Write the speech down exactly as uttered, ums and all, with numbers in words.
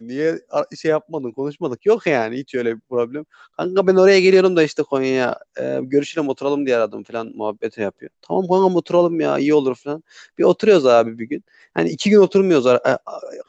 Niye şey yapmadın, konuşmadık? Yok yani, hiç öyle bir problem. Kanka ben oraya geliyorum da işte Konya'ya, e, görüşelim oturalım diye aradım falan muhabbeti yapıyor. Tamam kanka oturalım ya, iyi olur falan. Bir oturuyoruz abi bir gün. Hani iki gün oturmuyoruz.